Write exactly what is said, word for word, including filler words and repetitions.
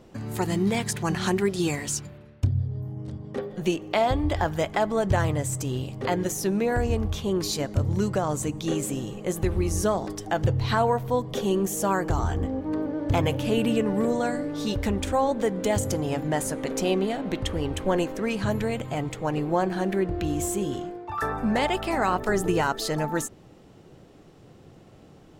for the next one hundred years. The end of the Ebla dynasty and the Sumerian kingship of Lugal-Zagizi is the result of the powerful King Sargon. An Akkadian ruler, he controlled the destiny of Mesopotamia between twenty-three hundred and twenty-one hundred B C. Medicare offers the option of